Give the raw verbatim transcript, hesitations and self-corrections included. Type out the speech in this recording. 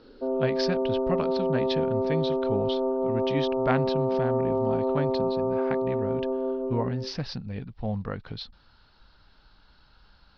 I accept as products of nature and things of course a reduced bantam family of my acquaintance in the Hackney Road who are incessantly at the pawnbroker's.